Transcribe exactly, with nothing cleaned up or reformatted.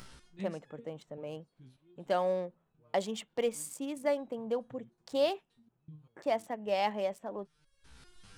que é muito importante também. Então, a gente precisa entender o porquê que essa guerra e essa luta